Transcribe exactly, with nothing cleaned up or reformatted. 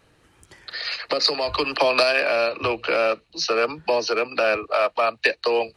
បាទសូមអរគុណផងដែរលោកសរឹមបងសរឹមដែលបានតាក់ទង